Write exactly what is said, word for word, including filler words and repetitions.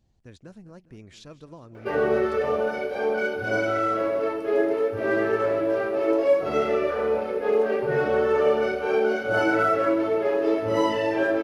There's nothing like being shoved along when you're